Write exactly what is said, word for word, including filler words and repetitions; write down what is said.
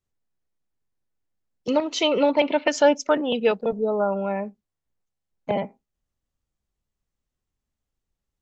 Não tinha, não tem professor disponível para o violão, é. É.